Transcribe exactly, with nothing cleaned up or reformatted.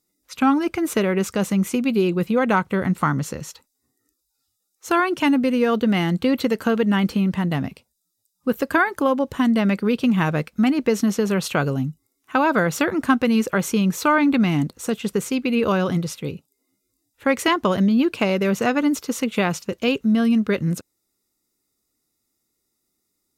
strongly consider discussing C B D with your doctor and pharmacist. Soaring cannabidiol demand due to the COVID nineteen pandemic. With the current global pandemic wreaking havoc, many businesses are struggling. However, certain companies are seeing soaring demand, such as the C B D oil industry. For example, in the U K, there is evidence to suggest that eight million Britons